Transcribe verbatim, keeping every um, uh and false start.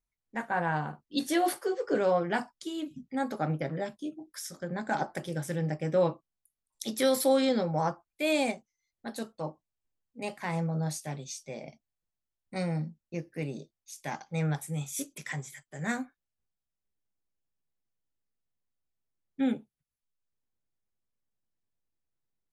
だから、一応福袋、ラッキーなんとかみたいな、ラッキーボックスとかなんかあった気がするんだけど、一応そういうのもあって、まあちょっとね、買い物したりして、うん、ゆっくりした年末年始って感じだったな。うん。